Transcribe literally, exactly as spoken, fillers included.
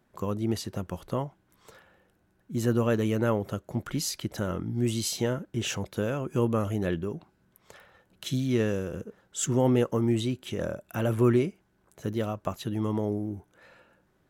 Encore dit, mais c'est important. Isadora et Diana ont un complice qui est un musicien et chanteur, Urbain Rinaldo, qui euh, souvent met en musique euh, à la volée, c'est-à-dire à partir du moment où